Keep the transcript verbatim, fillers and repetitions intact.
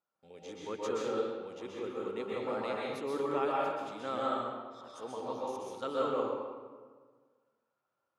म्हजी बचत म्हजे कल्पने प्रमाणें चड काळ टिकची ना हाचो म्हाका हुस्को जाल्लो.